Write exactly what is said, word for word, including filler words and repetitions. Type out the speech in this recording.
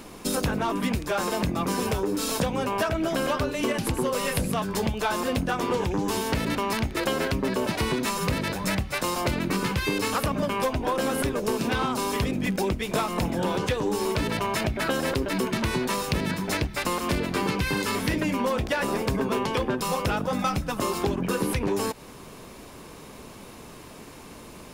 Satana bin ganan makuno Jongan tangno wakli yesu so yesu sapum ganan tangno Asapum kombor masil huna Bibin bibon binga komojo Bibini morja yung bumendong Pokar bamak tavo bor blesingo